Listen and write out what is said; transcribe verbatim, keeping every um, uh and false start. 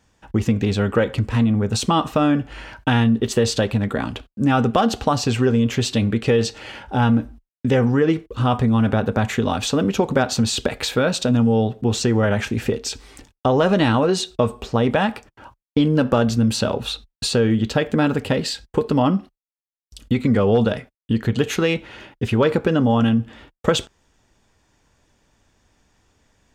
We think these are a great companion with a smartphone, and it's their stake in the ground. Now, the Buds Plus is really interesting because um, they're really harping on about the battery life. So let me talk about some specs first, and then we'll we'll see where it actually fits. eleven hours of playback in the buds themselves. So you take them out of the case, put them on, you can go all day. You could literally, if you wake up in the morning, press